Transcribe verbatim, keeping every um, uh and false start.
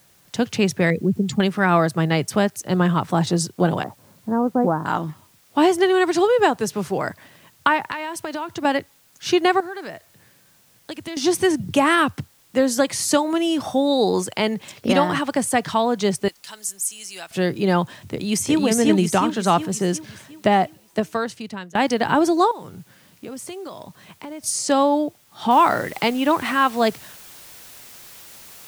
took Chaseberry. Within twenty-four hours, my night sweats and my hot flashes went away. And I was like, wow. Why hasn't anyone ever told me about this before? I, I asked my doctor about it. She'd never heard of it. Like, there's just this gap. There's like so many holes, and you yeah. don't have like a psychologist that comes and sees you after, you know, you see women see, in these doctor's see, offices see, see, that the first few times I did it, I was alone. I was single. And it's so hard. And you don't have like